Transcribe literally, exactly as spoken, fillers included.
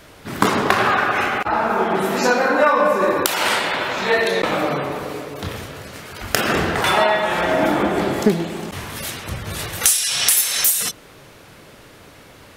Świetnie.